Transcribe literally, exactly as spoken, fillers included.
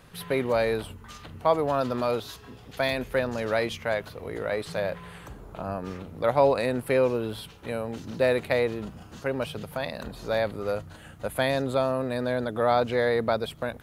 Speedway is probably one of the most fan-friendly racetracks that we race at. Um, their whole infield is, you know, dedicated pretty much to the fans. They have the, the fan zone in there in the garage area by the sprint